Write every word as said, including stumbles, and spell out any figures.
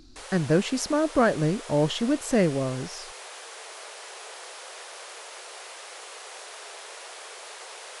And though she smiled brightly, all she would say was,